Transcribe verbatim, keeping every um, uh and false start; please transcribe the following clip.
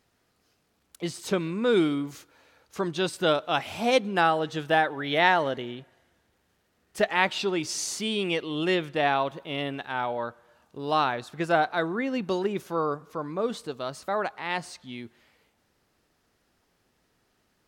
is to move from just a, a head knowledge of that reality to actually seeing it lived out in our lives. Because I, I really believe for, for most of us, if I were to ask you,